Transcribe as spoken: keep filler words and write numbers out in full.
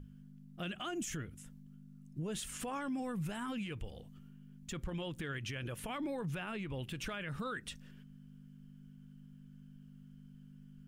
An untruth was far more valuable to promote their agenda, far more valuable to try to hurt